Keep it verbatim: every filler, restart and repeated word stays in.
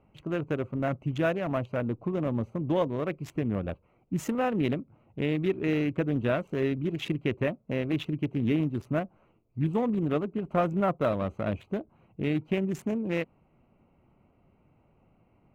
başkaları tarafından ticari amaçlarla kullanılmasını doğal olarak istemiyorlar. İsim vermeyelim. E, bir e, kadıncağız e, bir şirkete e, ve şirketin yayıncısına yüz on bin liralık bir tazminat davası açtı. E, kendisinin ve